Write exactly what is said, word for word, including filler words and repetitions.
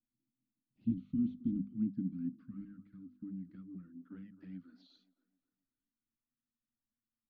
He had first been appointed by prior California Governor Gray Davis.